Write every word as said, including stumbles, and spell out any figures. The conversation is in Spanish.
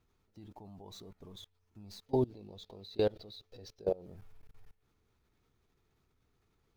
compartir con vosotros mis últimos conciertos este año.